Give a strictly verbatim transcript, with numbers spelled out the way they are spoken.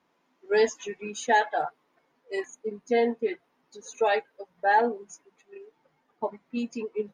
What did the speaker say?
Res judicata is intended to strike a balance between competing interests.